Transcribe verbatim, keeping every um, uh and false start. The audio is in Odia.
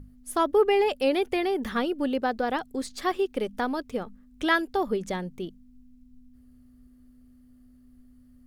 ସବୁବେଳେ ଏଣେତେଣେ ଧାଇଁ ବୁଲିବା ଦ୍ୱାରା ଉତ୍ସାହୀ କ୍ରେତା ମଧ୍ୟ କ୍ଳାନ୍ତ ହୋଇଯାନ୍ତି ।